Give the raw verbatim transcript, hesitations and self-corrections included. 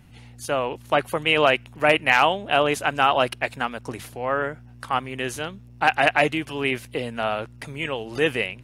So like for me, like right now, at least I'm not like economically for communism. I, I, I do believe in uh, communal living,